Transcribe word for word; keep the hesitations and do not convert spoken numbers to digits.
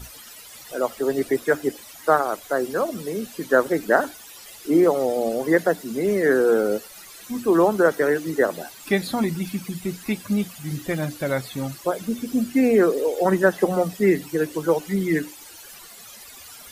Alors sur une épaisseur qui n'est pas, pas énorme, mais c'est de la vraie glace. Et on, on vient patiner euh, tout au long de la période hivernale. Quelles sont les difficultés techniques d'une telle installation? Ouais, difficultés, on les a surmontées. Je dirais qu'aujourd'hui,